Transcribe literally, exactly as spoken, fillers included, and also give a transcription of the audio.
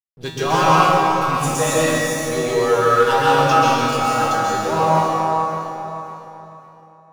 The dog consents your